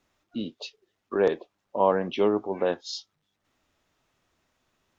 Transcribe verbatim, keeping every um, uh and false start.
eat, bread, or endurable less.